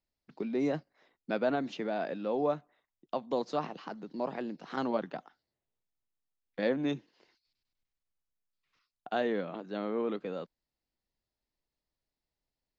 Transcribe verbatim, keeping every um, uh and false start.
الكليه ما بنامش بقى، اللي هو افضل صاحي لحد ما اروح الامتحان وارجع. فاهمني؟ ايوه زي ما بيقولوا كده.